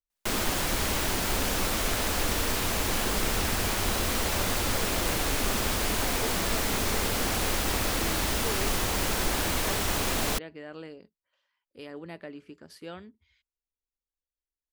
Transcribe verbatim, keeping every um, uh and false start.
Tendría que darle eh, alguna calificación.